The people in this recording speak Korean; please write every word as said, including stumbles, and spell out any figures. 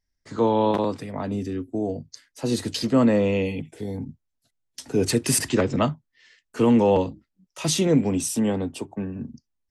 그거 되게 많이 들고 사실 그 주변에 그, 그 제트스키라 해야 되나? 그런 거 타시는 분 있으면은 조금